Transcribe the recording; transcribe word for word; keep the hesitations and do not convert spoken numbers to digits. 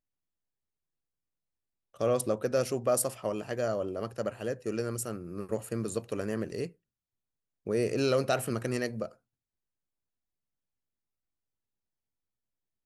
خلاص لو كده اشوف بقى صفحة ولا حاجة ولا مكتب رحلات يقول لنا مثلا نروح فين بالظبط ولا نعمل ايه، وايه الا لو انت عارف المكان هناك بقى.